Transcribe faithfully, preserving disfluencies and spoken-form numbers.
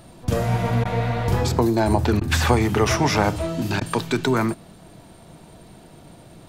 Wspominałem o tym w swojej broszurze pod tytułem